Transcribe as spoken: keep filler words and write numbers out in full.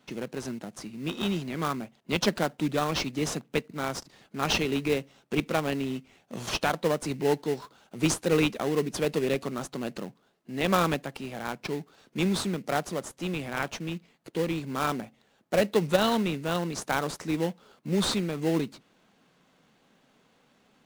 či v reprezentácii. My iných nemáme. Nečaká tu ďalších desať pätnásť v našej lige pripravení v štartovacích blokoch vystreliť a urobiť svetový rekord na sto metrov. Nemáme takých hráčov. My musíme pracovať s tými hráčmi, ktorých máme. Preto veľmi, veľmi starostlivo musíme voliť